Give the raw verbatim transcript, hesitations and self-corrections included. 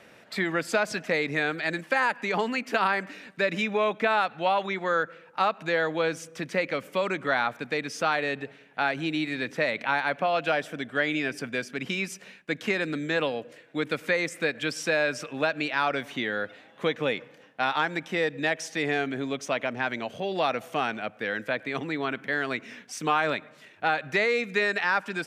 to resuscitate him. And in fact, the only time that he woke up while we were up there was to take a photograph that they decided uh, he needed to take. I, I apologize for the graininess of this, but he's the kid in the middle with the face that just says, "Let me out of here quickly." Uh, I'm the kid next to him who looks like I'm having a whole lot of fun up there. In fact, the only one apparently smiling. Uh, Dave then, after the